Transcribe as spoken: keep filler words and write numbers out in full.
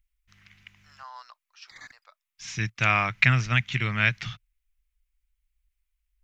Non, non, je connais pas. C'est à quinze vingt kilomètres.